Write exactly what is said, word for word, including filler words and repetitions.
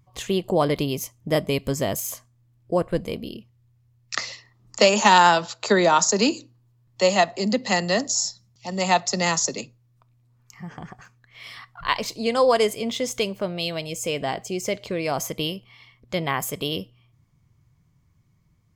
three qualities that they possess, what would they be? They have curiosity, they have independence, and they have tenacity. You know what is interesting for me when you say that? So you said curiosity, tenacity.